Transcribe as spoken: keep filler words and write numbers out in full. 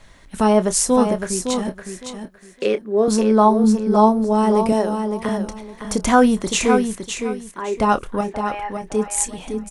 If I ever saw the creature, it was a long, long while ago, and, to tell you the truth, I doubt whether I did see him.